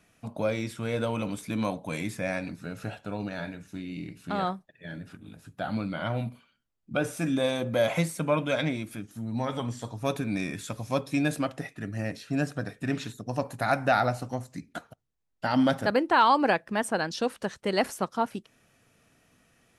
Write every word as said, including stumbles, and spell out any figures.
كويس، وهي دولة مسلمة وكويسة يعني، في, في احترام يعني، في في اه. يعني في, ال- في التعامل معاهم. بس اللي بحس برضو يعني في, في معظم الثقافات، ان الثقافات في ناس ما بتحترمهاش، في ناس ما تحترمش الثقافة، بتتعدى على ثقافتي عامة. طب انت عمرك مثلا شفت اختلاف ثقافي